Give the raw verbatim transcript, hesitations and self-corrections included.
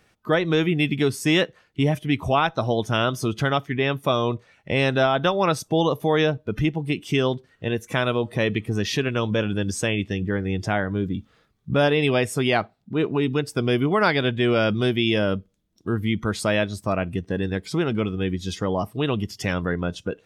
Great movie. You need to go see it. You have to be quiet the whole time, so turn off your damn phone. And uh, I don't want to spoil it for you, but people get killed, and it's kind of okay because they should have known better than to say anything during the entire movie. But anyway, so yeah, we, we went to the movie. We're not going to do a movie uh, review per se. I just thought I'd get that in there because we don't go to the movies just real often. We don't get to town very much, but